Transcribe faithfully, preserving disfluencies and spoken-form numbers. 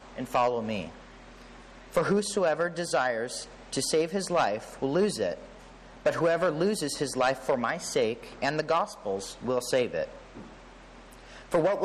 and follow me. For whosoever desires to save his life will lose it, but whoever loses his life for my sake and the gospel's will save it. For what